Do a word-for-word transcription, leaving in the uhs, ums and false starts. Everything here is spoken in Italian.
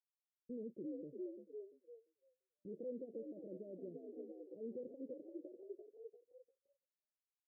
Niente. Di fronte a questa tragedia è importante